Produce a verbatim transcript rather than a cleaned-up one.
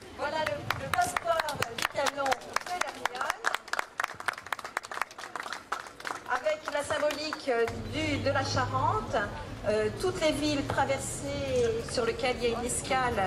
Voilà le, le passeport du canon de l'Hermione, avec la symbolique du, de la Charente, euh, toutes les villes traversées sur lesquelles il y a une escale